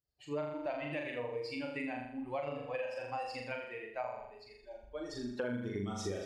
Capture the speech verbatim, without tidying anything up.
ayudar justamente a que los vecinos tengan un lugar donde poder hacer más de cien trámites del Estado, como te decía. ¿Cuál es el trámite que más se hace?